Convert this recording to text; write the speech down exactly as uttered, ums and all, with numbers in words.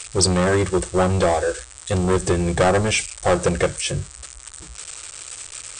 was married with one daughter, and lived in Garmisch-Partenkirchen.